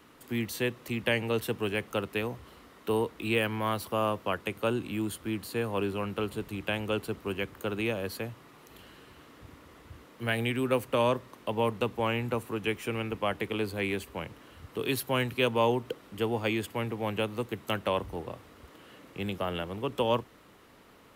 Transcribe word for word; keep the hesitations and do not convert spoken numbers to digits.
Speed से theta angle से project करते हो तो ये एम मास का पार्टिकल यू स्पीड से हॉरिजॉन्टल से थीटा एंगल से प्रोजेक्ट कर दिया ऐसे। Magnitude of torque about the point of projection when the particle is highest point, तो इस पॉइंट के अबाउट जब वो हाईएस्ट पॉइंट पे पहुंच जाता तो कितना टॉर्क होगा ये निकालना है अपन को। टॉर्क